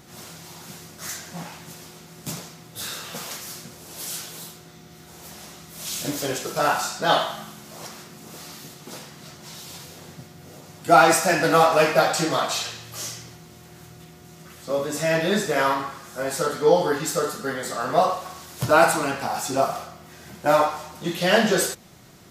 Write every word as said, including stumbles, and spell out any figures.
And finish the pass. Now, guys tend to not like that too much. So if his hand is down and I start to go over, he starts to bring his arm up. That's when I pass it up. Now, you can just